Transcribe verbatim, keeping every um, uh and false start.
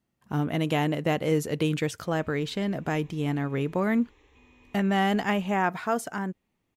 Um, and again, that is A Dangerous Collaboration by Deanna Raybourn. And then I have House on